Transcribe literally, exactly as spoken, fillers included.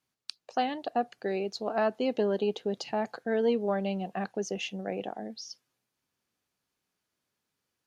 Planned upgrades will add the ability to attack early warning and acquisition radars.